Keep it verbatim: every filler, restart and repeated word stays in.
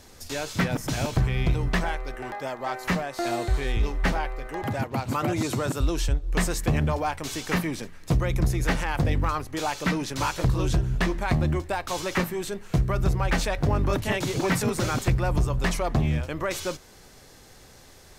Yes, yes, L P. New Pack, the group that rocks fresh. L P. New Pack, the group that rocks My fresh. My New Year's resolution, persistent Indo-whack M C confusion. To break M Cs in half, they rhymes be like illusion. My conclusion, New Pack, the group that cause confusion. Brothers might check one, but can't get with twos. And I take levels of the trouble. Yeah. Embrace the